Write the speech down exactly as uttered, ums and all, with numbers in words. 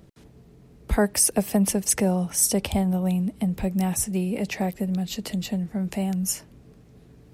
Park's offensive skill, stick handling, and pugnacity attracted much attention from fans.